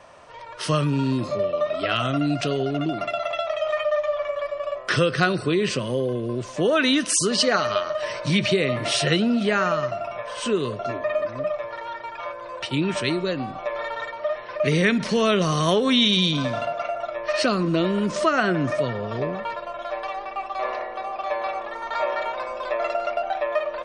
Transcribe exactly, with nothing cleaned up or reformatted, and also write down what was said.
烽火扬州路，可堪回首，佛离祠下，一片神鸦社鼓。凭谁问，廉颇老矣，尚能饭否？